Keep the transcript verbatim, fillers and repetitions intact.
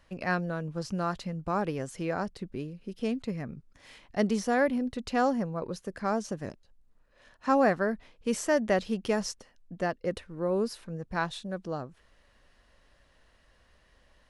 Amnon was not in body as he ought to be, he came to him, and desired him to tell him what was the cause of it. However, he said that he guessed that it arose from the passion of love.